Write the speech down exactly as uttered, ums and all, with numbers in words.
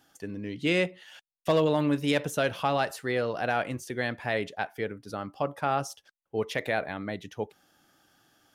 in the new year. Follow along with the episode highlights reel at our Instagram page at Field of Design Podcast, or check out our major talk